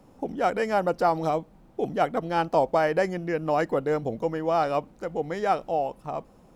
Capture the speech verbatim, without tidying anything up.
ผมอยากได้งานประจำครับผมอยากทำงานต่อไปได้เงินเดือนน้อยกว่าเดิมผมก็ไม่ว่าครับแต่ผมไม่อยากออกครับ